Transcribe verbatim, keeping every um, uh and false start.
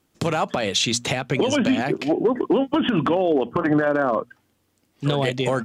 put out by it. She's tapping what his back. He, what, what was his goal of putting that out? No or, idea. Or